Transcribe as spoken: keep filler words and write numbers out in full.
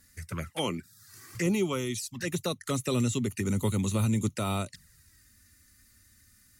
tehtävä. On. Anyways, mutta eikö tämä ole myös tällainen subjektiivinen kokemus, vähän niin kuin tämä